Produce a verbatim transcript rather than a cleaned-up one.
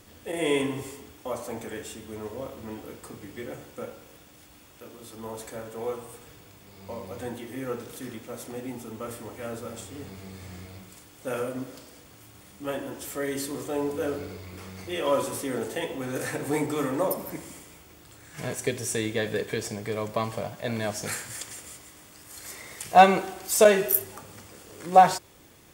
And I think it actually went alright. I mean, it could be better, but it was a nice car to drive. I, I didn't get hurt. I did thirty plus meetings on both of my cars last year. They were maintenance free sort of thing. They were, yeah, I was just there in the tank whether it went good or not. It's good to see you gave that person a good old bumper in Nelson. Um, so, last